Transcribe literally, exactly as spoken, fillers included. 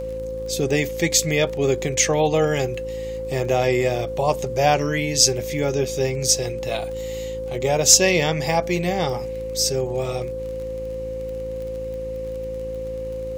So they fixed me up with a controller, and and I uh, bought the batteries and a few other things, and uh, I gotta say, I'm happy now. So uh,